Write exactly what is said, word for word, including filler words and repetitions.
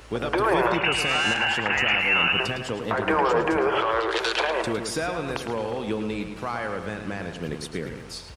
With up to fifty percent national travel and potential international travel. To excel in this role, you'll need prior event management experience.